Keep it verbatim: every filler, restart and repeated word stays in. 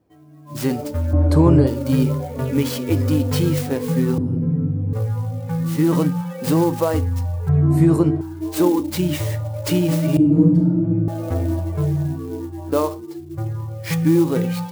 sind Tunnel, die mich in die Tiefe führen. Führen so weit, führen so tief, tief hinunter. Dort spüre ich